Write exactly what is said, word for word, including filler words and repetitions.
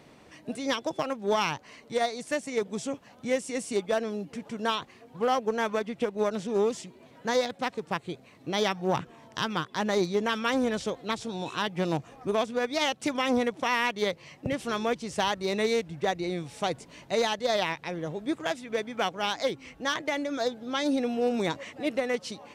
nti Nyankopɔn boa ye isese yeguso ye siesie adwanum tutu na blog na badwetwa gu no so osu na ye pake pake na ya boa ama ana ye na manhene so na so mo adwono because baby ya te manhene pa de ne funa machi sa de na ye didwade in fight e ya de ya awere ho bi kura fi baby ba kura eh na dan manhene mu mu ya ne dan achi